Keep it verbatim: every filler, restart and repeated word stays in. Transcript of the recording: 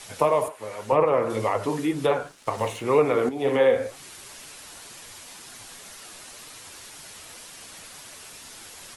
طرف بره اللي بعتوه جديد ده بتاع برشلونه لامين يامال.